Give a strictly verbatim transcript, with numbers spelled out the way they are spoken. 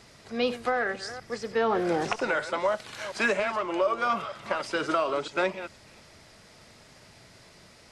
Me first. Where's the bill in this? It's in there somewhere. See the hammer on the logo? Kind of says it all, don't you think?